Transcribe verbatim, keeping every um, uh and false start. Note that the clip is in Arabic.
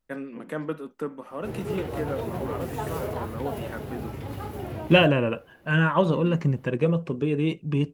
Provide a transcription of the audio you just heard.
كان مكان بدء الطب، حوارات كتير كده، ما ما اعرفش صح ولا هو بيهبده. لا لا لا لا، انا عاوز اقول لك ان الترجمه الطبيه دي